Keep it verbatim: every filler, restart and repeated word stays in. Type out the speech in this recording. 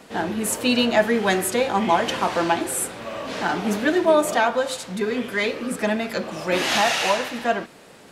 Um, he's feeding every Wednesday on large hopper mice. Um, he's really well established, doing great. He's going to make a great pet, or if you've got a